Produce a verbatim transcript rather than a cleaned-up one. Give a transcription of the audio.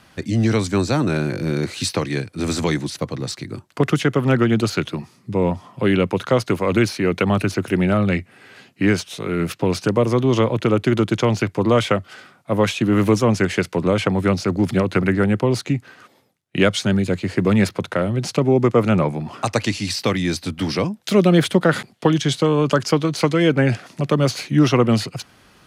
i nierozwiązane historie z województwa podlaskiego. Poczucie pewnego niedosytu, bo o ile podcastów, audycji o tematyce kryminalnej jest w Polsce bardzo dużo, o tyle tych dotyczących Podlasia, a właściwie wywodzących się z Podlasia, mówiących głównie o tym regionie Polski, ja przynajmniej takich chyba nie spotkałem, więc to byłoby pewne novum. A takich historii jest dużo? Trudno mi w sztukach policzyć to tak co do, co do jednej, natomiast już robiąc